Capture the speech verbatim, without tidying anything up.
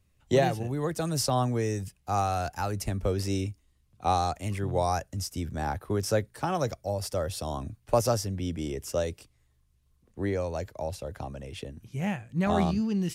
Yeah, well, it? we worked on the song with uh, Ali Tamposi, uh, Andrew Watt, and Steve Mack, who it's like kind of like an all-star song. Plus us and B B. It's like real like all-star combination. Yeah. Now, um, are you in the